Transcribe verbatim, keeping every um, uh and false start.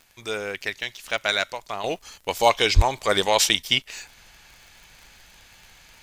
de quelqu'un qui frappe à la porte en haut. Va falloir que je monte pour aller voir c'est qui.